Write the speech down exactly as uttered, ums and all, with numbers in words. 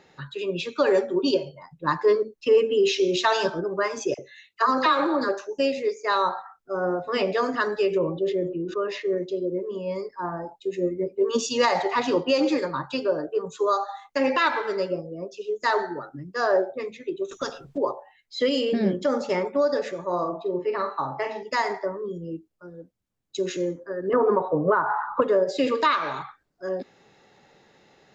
啊，就是你是个人独立演员，对吧？跟 T V B 是商业合同关系。然后大陆呢，除非是像呃冯远征他们这种，就是比如说是这个人民呃就是人人民戏院，就它是有编制的嘛，这个另说。但是大部分的演员，其实在我们的认知里就是个体户。所以你挣钱多的时候就非常好，嗯、但是一旦等你呃就是呃没有那么红了，或者岁数大了，呃